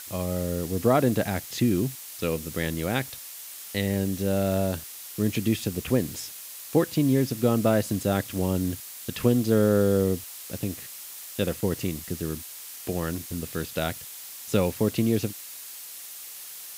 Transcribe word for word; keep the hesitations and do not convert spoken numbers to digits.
are we're brought into Act Two, so of the brand new act, and uh, we're introduced to the twins. Fourteen years have gone by since Act One. The twins are, I think, yeah, they're fourteen because they were born in the first act. So fourteen years have